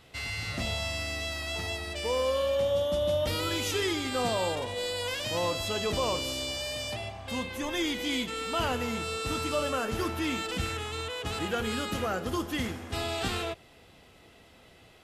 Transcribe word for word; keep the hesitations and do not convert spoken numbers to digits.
Pollicino! Forza Dio forza! Tutti uniti, mani, tutti con le mani, tutti! I dammi, tutto quanto, tutti!